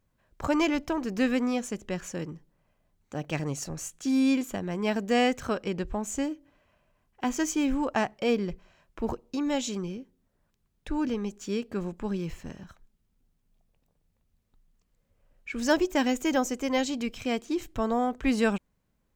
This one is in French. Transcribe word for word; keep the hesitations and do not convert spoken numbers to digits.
Prenez le temps de devenir cette personne, d'incarner son style, sa manière d'être et de penser. Associez-vous à elle pour imaginer tous les métiers que vous pourriez faire. Je vous invite à rester dans cette énergie du créatif pendant plusieurs jours.